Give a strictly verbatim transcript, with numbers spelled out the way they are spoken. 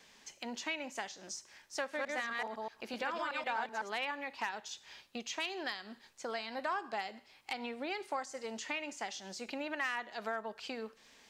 in training sessions. So for example, if you don't want your dog to lay on your couch, you train them to lay in a dog bed and you reinforce it in training sessions. You can even add a verbal cue